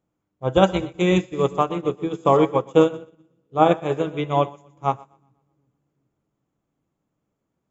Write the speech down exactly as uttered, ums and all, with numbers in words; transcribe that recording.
But just in case you were starting to feel sorry for Chen, life hasn't been all tough.